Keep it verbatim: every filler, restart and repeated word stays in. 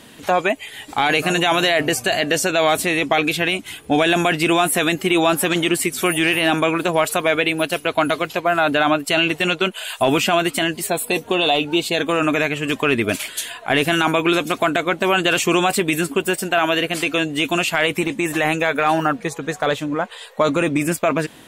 হবে। আর এখানে যে আমাদের অ্যাড্রেসটা অ্যাড্রেসটা দেওয়া আছে যে পালকি sari, mobile number zero one seven three one seven zero six four zero এই নাম্বারগুলোতে হোয়াটসঅ্যাপ এবার ইমো আপনারা কন্ট্যাক্ট করতে পারেন। আর যারা আমাদের চ্যানেলটিতে নতুন অবশ্যই আমাদের চ্যানেলটি সাবস্ক্রাইব করে লাইক দিয়ে শেয়ার করে অন্যকে দেখার সুযোগ করে দিবেন। আর এখানে নাম্বারগুলোতে আপনারা কন্ট্যাক্ট করতে পারেন। যারা শোরুম আছে বিজনেস করতে চাচ্ছেন তারা আমাদের এখান থেকে যে কোনো sari, three piece, lehenga, ground আর পিস টু পিস কালেকশনগুলো ক্রয় করে বিজনেস পারপাস